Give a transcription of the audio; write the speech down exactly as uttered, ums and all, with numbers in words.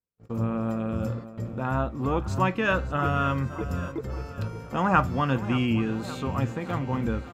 But that looks like it. Um, I only have one of these, so I think I'm going to